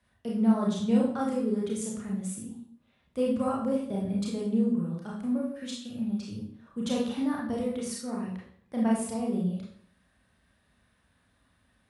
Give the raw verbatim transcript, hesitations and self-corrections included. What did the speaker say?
acknowledged no other religious supremacy. They brought with them into their new world a form of Christianity which I cannot better describe than by styling it